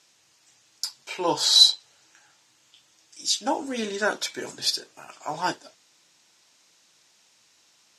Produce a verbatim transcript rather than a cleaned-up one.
Plus, it's not really that, to be honest. I like that.